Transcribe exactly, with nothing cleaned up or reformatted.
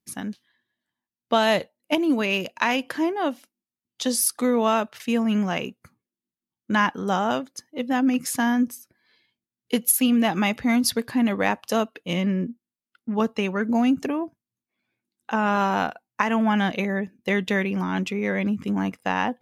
reason. But anyway, I kind of just grew up feeling like not loved, if that makes sense. It seemed that my parents were kind of wrapped up in what they were going through. Uh, I don't want to air their dirty laundry or anything like that.